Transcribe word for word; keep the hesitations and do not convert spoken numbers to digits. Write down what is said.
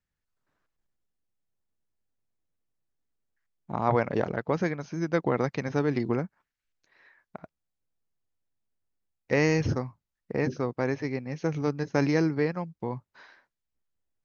Ah, bueno, ya, la cosa que no sé si te acuerdas que en esa película, eso, eso, parece que en esa es donde salía el Venom, po.